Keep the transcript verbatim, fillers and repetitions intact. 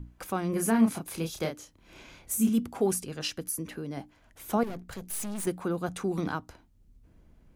vollen Gesang verpflichtet. Sie liebkost ihre Spitzentöne, feuert präzise Koloraturen ab.